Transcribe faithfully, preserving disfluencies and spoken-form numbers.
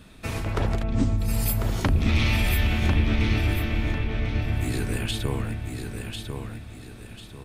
These are their story. These are their story.